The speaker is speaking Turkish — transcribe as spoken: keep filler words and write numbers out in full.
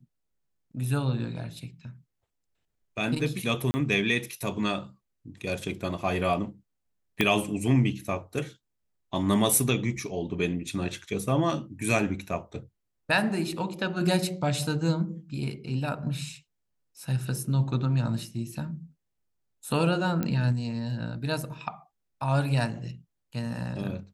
Güzel oluyor gerçekten. Ben de Peki Platon'un Devlet kitabına gerçekten hayranım. Biraz uzun bir kitaptır. Anlaması da güç oldu benim için açıkçası ama güzel bir kitaptı. ben de işte o kitabı gerçek başladığım bir elli altmış sayfasını okudum yanlış değilsem. Sonradan yani e, biraz ha- ağır geldi. Gene Evet.